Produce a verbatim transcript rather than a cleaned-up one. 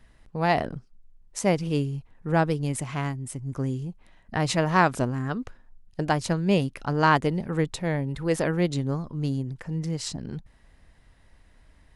"Well," said he, rubbing his hands in glee, "I shall have the lamp, and I shall make Aladdin return to his original mean condition."